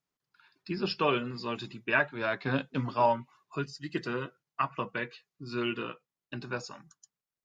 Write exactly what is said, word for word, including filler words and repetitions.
Dieser Stollen sollte die Bergwerke im Raum Holzwickede-Applerbeck-Sölde entwässern.